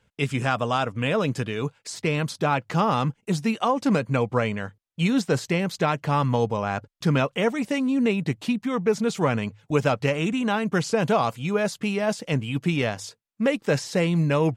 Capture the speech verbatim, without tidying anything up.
If you have a lot of mailing to do, Stamps dot com is the ultimate no-brainer. Use the Stamps dot com mobile app to mail everything you need to keep your business running with up to eighty-nine percent off U S P S and U P S. Make the same no